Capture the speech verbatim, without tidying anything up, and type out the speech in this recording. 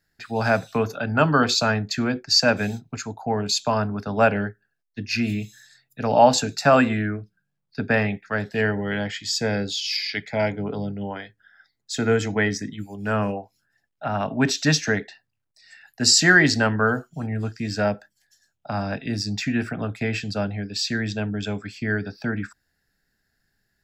will have both a number assigned to it, the seven, which will correspond with a letter, the G. It'll also tell you the bank right there where it actually says Chicago, Illinois. So those are ways that you will know uh, which district. The series number, when you look these up, uh, is in two different locations on here. The series number is over here, the thirty-four.